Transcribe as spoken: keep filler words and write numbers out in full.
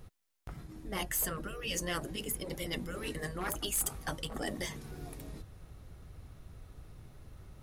Maxim Brewery is now the biggest independent brewery in the north east of England.